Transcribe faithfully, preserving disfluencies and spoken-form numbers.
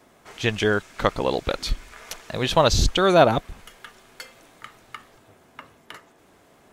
ginger cook a little bit. And we just want to stir that up.